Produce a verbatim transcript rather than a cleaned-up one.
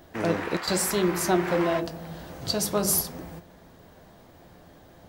But it just seemed something that just was